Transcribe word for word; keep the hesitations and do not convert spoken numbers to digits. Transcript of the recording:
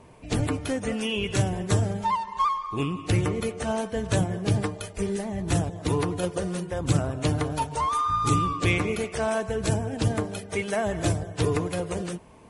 உன் பேரு காதல் தானா இல்ல நான் போட வந்த மானா உன் பேரு காதல் தானா இல்ல நான் போட வந்த